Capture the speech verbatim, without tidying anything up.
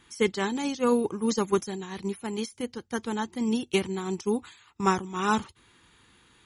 Sedrana ireo loza voajanahary nifanesy tato anatin'ny herinandro maromaro.